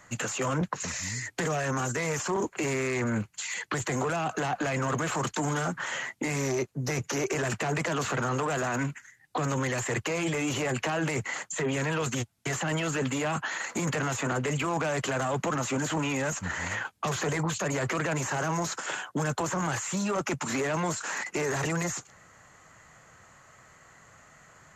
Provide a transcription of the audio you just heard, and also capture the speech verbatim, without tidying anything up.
Uh-huh. Pero además de eso, eh, pues tengo la, la, la enorme fortuna eh, de que el alcalde Carlos Fernando Galán, cuando me le acerqué y le dije, alcalde, se vienen los diez años del Día Internacional del Yoga declarado por Naciones Unidas, uh-huh. ¿a usted le gustaría que organizáramos una cosa masiva, que pudiéramos eh, darle un espacio